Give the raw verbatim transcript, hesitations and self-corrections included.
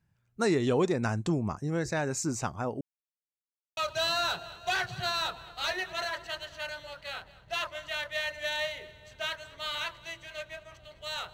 那也有一点难度嘛，因为现在的市场还有。